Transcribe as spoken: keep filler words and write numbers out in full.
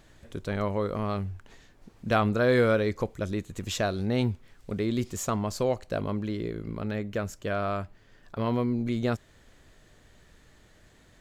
Utan jag har, jag, det andra jag gör är kopplat lite till försäljning. Och det är lite samma sak där. Man blir, man är ganska... Man blir ganska